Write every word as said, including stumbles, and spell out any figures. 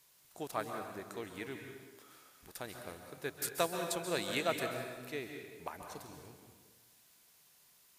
듣고 다니는데 그걸 이해를 못하니까. 근데 듣다 보면 전부 다 이해가 되는 게 많거든요.